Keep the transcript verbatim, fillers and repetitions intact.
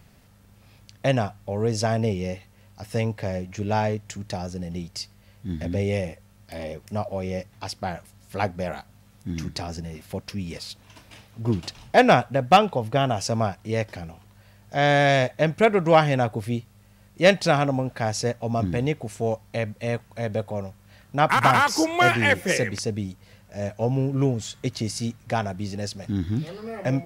ena or resign ye I think uh, July two thousand eight mm-hmm. ebe ye uh, na oye aspire flag bearer mm-hmm. two thousand eight for two years. Good. Ena the Bank of Ghana sama ye kano eh empredo do ahena Kofi yentra hanom nka se omampani kofo ebekono na banks sebi sebi eh omu loans H A C Ghana businessmen mm-hmm.